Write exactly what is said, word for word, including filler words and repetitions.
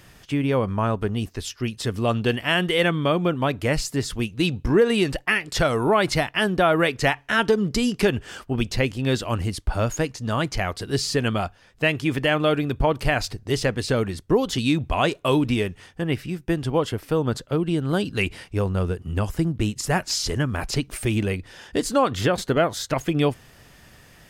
Studio a mile beneath the streets of London, and in a moment my guest this week, the brilliant actor, writer and director Adam Deacon, will be taking us on his perfect night out at the cinema. Thank you for downloading the podcast. This episode is brought to you by Odeon, and if you've been to watch a film at Odeon lately, you'll know that nothing beats that cinematic feeling. It's not just about stuffing your